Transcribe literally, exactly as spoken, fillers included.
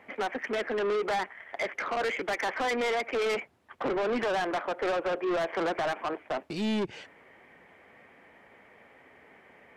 من فکر میکنم این به افتخارش به کسایی میره که قربانی دادن به خاطر آزادی و اصالت در افغانستان. این